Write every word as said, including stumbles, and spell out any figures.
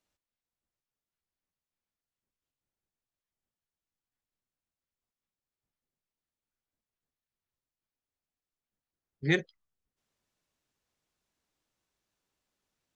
غير